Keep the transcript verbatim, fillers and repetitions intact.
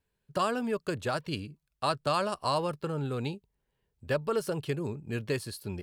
తాళం యొక్క జాతి ఆ తాళ ఆవర్తనంలోని దెబ్బల సంఖ్యను నిర్దేశిస్తుంది.